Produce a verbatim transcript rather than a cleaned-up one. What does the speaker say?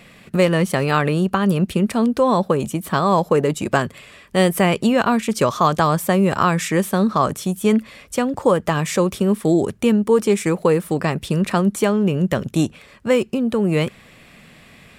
为了响应二零一八年平昌冬奥会以及残奥会的举办，那在一月二十九号到三月二十三号期间，将扩大收听服务，电波届时会覆盖平昌、江陵等地，为运动员